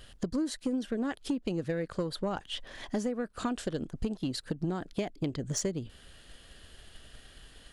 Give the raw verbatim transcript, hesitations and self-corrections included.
The Blueskins were not keeping a very close watch, as they were confident the Pinkies could not get into the city.